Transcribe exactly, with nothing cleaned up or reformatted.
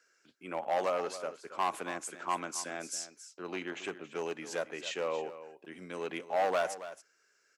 you know, all that other stuff, the confidence, the common sense, their leadership abilities that they show, their humility, all that.